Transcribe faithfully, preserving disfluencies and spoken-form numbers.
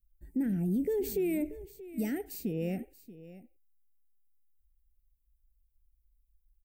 哪一个是牙齿？